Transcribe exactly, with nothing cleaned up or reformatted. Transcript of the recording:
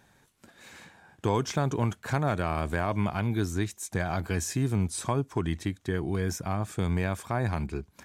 Deutschland und Kanada werben angesichts der aggressiven Zollpolitik der U S A für mehr Freihandel.